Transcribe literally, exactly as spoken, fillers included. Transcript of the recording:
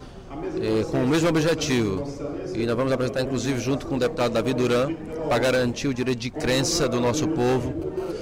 é, com o mesmo objetivo. E nós vamos apresentar, inclusive, junto com o deputado Davi Duran, para garantir o direito de crença do nosso povo